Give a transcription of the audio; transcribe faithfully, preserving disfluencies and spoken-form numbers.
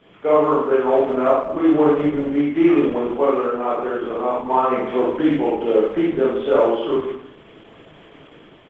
government didn't open up, we wouldn't even be dealing with whether or not there's enough money for people to feed themselves.